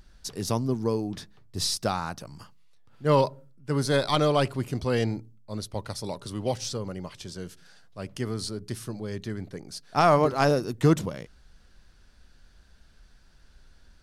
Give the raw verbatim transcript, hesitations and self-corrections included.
is on the road to stardom. No, there was a, I know like we complain on this podcast a lot because we watch so many matches of like, give us a different way of doing things. Oh, a good way.